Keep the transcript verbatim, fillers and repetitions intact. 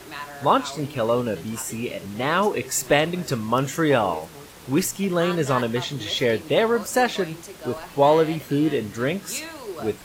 Launched in Kelowna, B C, and now expanding to Montreal, Whiskey Lane is on a mission to share their obsession with quality food and drinks with